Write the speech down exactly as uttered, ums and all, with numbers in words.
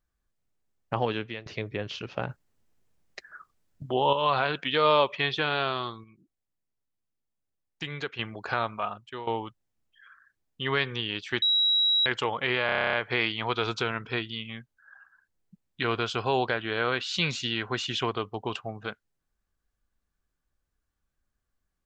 然后我就边听边吃饭。我还是比较偏向盯着屏幕看吧，就因为你去那种 A I 配音或者是真人配音，有的时候我感觉信息会吸收的不够充分。